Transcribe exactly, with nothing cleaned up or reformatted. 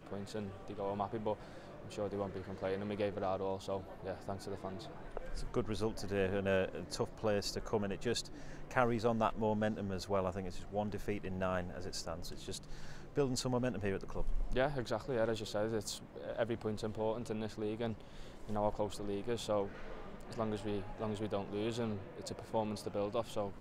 Points and they go home happy, but I'm sure they won't be complaining, and we gave it our all, so yeah, thanks to the fans. It's a good result today and a, a tough place to come, and it just carries on that momentum as well. I think it's just one defeat in nine as it stands. It's just building some momentum here at the club. Yeah, exactly. Yeah, as you said, it's every point's important in this league, and you know how close the league is. So as long as we, as long as we don't lose, and it's a performance to build off. So